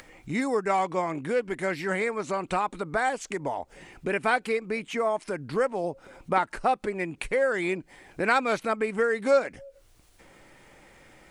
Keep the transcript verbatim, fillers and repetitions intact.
You were doggone good because your hand was on top of the basketball. But if I can't beat you off the dribble by cupping and carrying, then I must not be very good.